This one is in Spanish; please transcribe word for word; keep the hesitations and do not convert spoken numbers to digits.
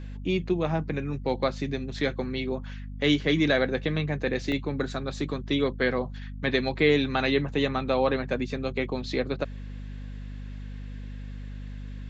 y tú vas a aprender un poco así de música conmigo. Hey Heidi, la verdad es que me encantaría seguir conversando así contigo, pero me temo que el manager me está llamando ahora y me está diciendo que el concierto está